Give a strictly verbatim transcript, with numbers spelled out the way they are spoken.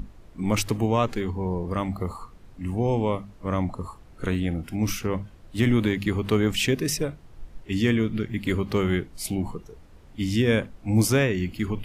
масштабувати його в рамках Львова, в рамках країни. Тому що є люди, які готові вчитися, і є люди, які готові слухати. І є музеї, які готові